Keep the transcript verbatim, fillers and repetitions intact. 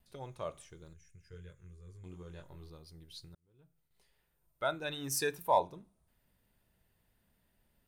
İşte onu tartışıyor. Yani şunu şöyle yapmamız lazım, bunu böyle yapmamız lazım gibisinden böyle. Ben de hani inisiyatif aldım.